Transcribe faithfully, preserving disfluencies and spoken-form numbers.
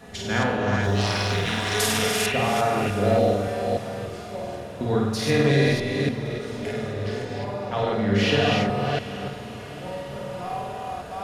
Now lies sky wall, who are timid out of your shell.